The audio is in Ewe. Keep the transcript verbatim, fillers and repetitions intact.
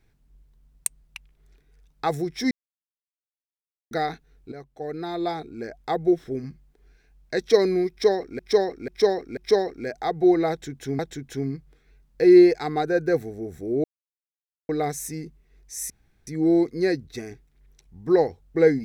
Avutu ga le kɔ na la le abo ƒom. Etsɔ nu tsɔ le tsɔ le tsɔ le tsɔ le abo la tutum la tutum eye amadede vovovowo la si siwo nye dze, blɔ kple ʋi.